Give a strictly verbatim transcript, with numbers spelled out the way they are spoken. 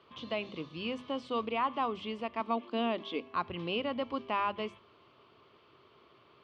da entrevista sobre Adalgisa Cavalcante, a primeira deputada